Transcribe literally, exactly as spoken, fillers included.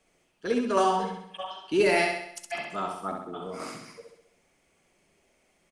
Clean belum? Chi è? Vaffanculo.